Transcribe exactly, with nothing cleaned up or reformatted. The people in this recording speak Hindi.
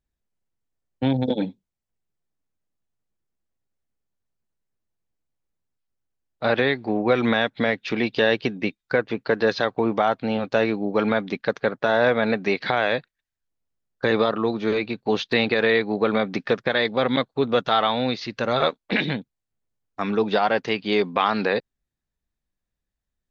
हम्म हम्म। अरे गूगल मैप में एक्चुअली क्या है कि दिक्कत विक्कत जैसा कोई बात नहीं होता है कि गूगल मैप दिक्कत करता है। मैंने देखा है कई बार लोग जो है कि पूछते हैं कि अरे गूगल मैप दिक्कत कर रहा है। एक बार मैं खुद बता रहा हूँ इसी तरह हम लोग जा रहे थे कि ये बांध है